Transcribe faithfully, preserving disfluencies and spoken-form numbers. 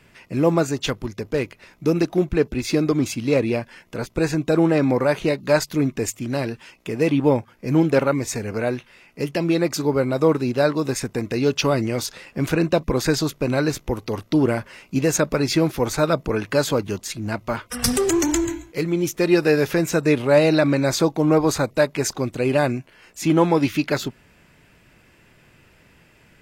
en Lomas de Chapultepec, donde cumple prisión domiciliaria tras presentar una hemorragia gastrointestinal que derivó en un derrame cerebral. El también exgobernador de Hidalgo, de setenta y ocho años, enfrenta procesos penales por tortura y desaparición forzada por el caso Ayotzinapa. El Ministerio de Defensa de Israel amenazó con nuevos ataques contra Irán si no modifica su